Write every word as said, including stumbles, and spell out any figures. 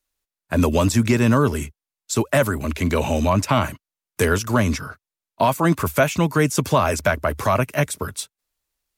And the ones who get in early so everyone can go home on time. There's Grainger, offering professional-grade supplies backed by product experts